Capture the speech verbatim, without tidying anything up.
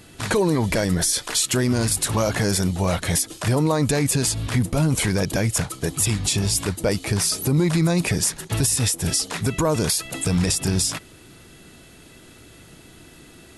Calling all gamers, streamers, twerkers and workers, the online daters who burn through their data, the teachers, the bakers, the movie makers, the sisters, the brothers, the misters,